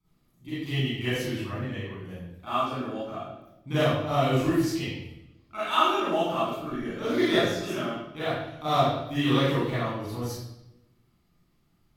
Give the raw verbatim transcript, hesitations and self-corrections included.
Can you guess whose running mate would have been? Alexander Walcott. No, uh, it was Rufus King. Uh, Alexander Walcott was pretty good. That was a good guess. You know. Yeah. Uh, the electoral count was once.